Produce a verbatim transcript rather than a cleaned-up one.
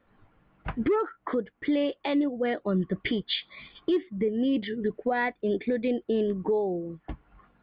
Brook could play anywhere on the pitch if the need required, including in goal.